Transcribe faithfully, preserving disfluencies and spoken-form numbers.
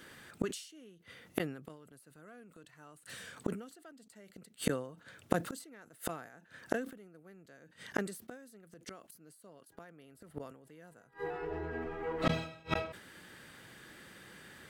which she, in the boldness of her own good health, would not have undertaken to cure by putting out the fire, opening the window, and disposing of the drops and the salts by means of one or the other.